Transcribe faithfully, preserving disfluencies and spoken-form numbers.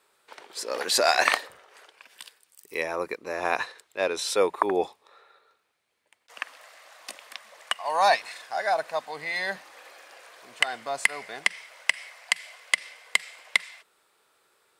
This other side. Yeah, look at that. That is so cool. All right, I got a couple here. I'm gonna try and bust open.